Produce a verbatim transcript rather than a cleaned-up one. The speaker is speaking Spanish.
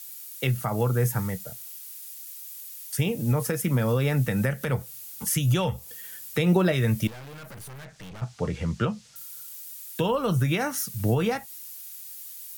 en favor de esa meta. ¿Sí? No sé si me doy a entender, pero si yo tengo la identidad de una persona activa, por ejemplo, todos los días voy a